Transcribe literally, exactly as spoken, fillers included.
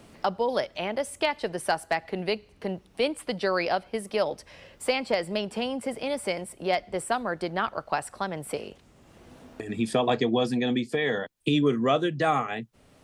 A bullet and a sketch of the suspect convict, convinced the jury of his guilt. Sanchez maintains his innocence, yet this summer did not request clemency. And he felt like it wasn't going to be fair. He would rather die